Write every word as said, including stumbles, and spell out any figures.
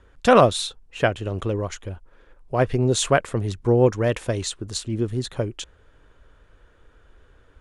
"Tell us," shouted Uncle Eroshka, wiping the sweat from his broad red face with the sleeve of his coat.